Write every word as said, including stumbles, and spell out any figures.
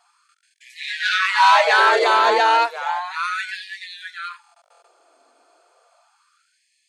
อย่าอย่าอย่า